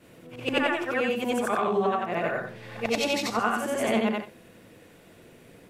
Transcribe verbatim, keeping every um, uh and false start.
Even if your things are a lot better. I changed classes and